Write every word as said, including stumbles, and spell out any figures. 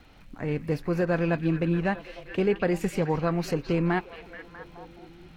eh, después de darle la bienvenida, ¿qué le parece si abordamos el tema